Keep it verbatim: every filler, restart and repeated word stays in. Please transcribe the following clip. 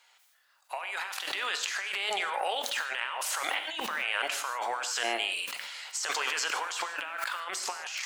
All you have to do is trade in your old turnout from any brand for a horse in need. Simply visit horseware dot com slash